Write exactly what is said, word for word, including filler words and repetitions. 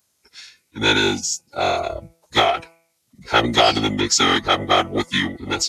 and that is uh, God. Having God in the mix, or having God with you, and that's